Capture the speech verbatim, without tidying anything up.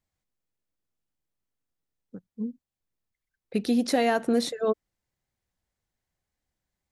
Peki hiç hayatında şey oldu.